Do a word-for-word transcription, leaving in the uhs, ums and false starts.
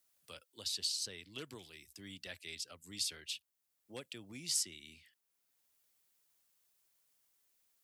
but let's just say liberally three decades of research, what do we see